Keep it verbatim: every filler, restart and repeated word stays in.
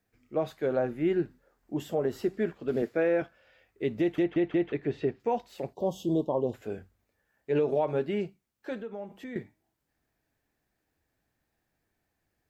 lorsque la ville où sont les sépulcres de mes pères est détruite et que ses portes sont consumées par le feu. Et le roi me dit, que demandes-tu?